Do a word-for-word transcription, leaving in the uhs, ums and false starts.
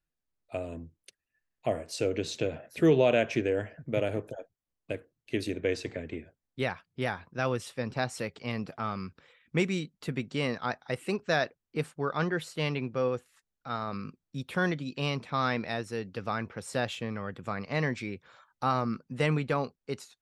Um, all right, so just uh, threw a lot at you there, but I hope that that gives you the basic idea. Yeah, yeah, that was fantastic. And um, maybe to begin, I, I think that if we're understanding both um, eternity and time as a divine procession or a divine energy, um, then we don't, it's